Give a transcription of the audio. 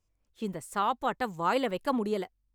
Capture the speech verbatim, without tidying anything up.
இந்த சாப்பாட்ட வாய்ல வைக்க முடியல